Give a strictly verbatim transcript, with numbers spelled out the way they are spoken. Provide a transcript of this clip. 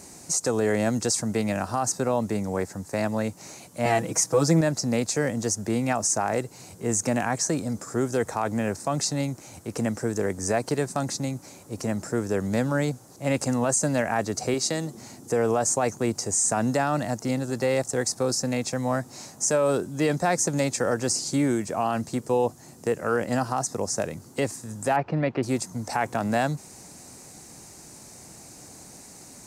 delirium just from being in a hospital and being away from family, and exposing them to nature and just being outside is going to actually improve their cognitive functioning. It can improve their executive functioning. It can improve their memory, and it can lessen their agitation. They're less likely to sundown at the end of the day if they're exposed to nature more. So the impacts of nature are just huge on people that are in a hospital setting. If that can make a huge impact on them,